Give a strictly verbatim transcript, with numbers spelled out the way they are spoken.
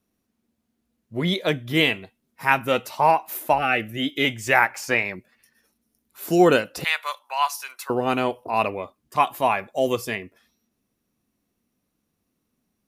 We again have the top five the exact same. Florida, Tampa, Boston, Toronto, Ottawa. Top five, all the same.